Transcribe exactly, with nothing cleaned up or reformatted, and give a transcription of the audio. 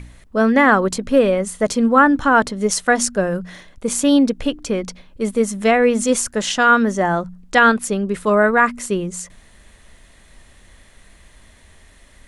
Well, now it appears that in one part of this fresco, the scene depicted is this very Ziska Charmazel dancing before Araxes.